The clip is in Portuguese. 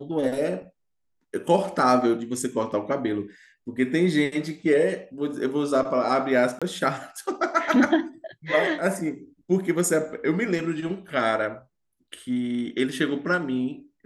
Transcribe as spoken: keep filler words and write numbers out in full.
Não é cortável de você cortar o cabelo. Porque tem gente que é, eu vou usar para abre aspas, chato. Mas, assim, porque você. Eu me lembro de um cara que ele chegou para mim